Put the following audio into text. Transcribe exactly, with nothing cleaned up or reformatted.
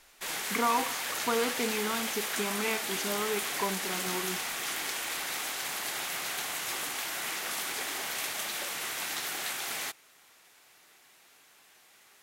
Roux fue detenido en septiembre acusado de contrarrevolución.